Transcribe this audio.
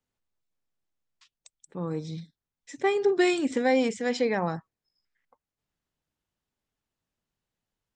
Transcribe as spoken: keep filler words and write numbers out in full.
Pode. Você tá indo bem, você vai, você vai chegar lá.